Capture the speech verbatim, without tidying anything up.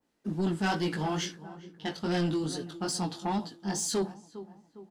Boulevard des Granges, quatre-vingt-douze trois cent trente à Sceaux.